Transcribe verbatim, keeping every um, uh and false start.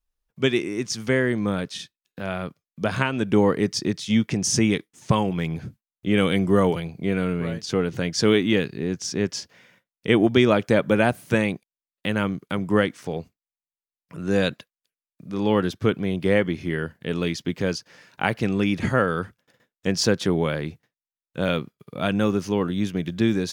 but it, it's very much uh, behind the door. It's it's you can see it foaming, you know, and growing, you know what I mean, right. sort of thing. So it, yeah, it's it's it will be like that. But I think, and I'm I'm grateful that the Lord has put me and Gabby here, at least, because I can lead her in such a way. Uh, I know that the Lord will use me to do this,